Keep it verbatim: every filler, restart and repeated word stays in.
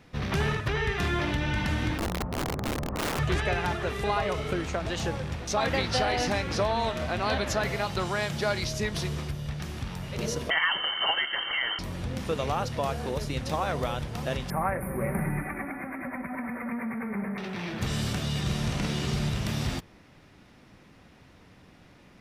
He's going to have to fly on through transition. Sophie Chase hangs on and overtaking up the ramp, Jodie Stimson. For the last bike course, the entire run, that entire swim.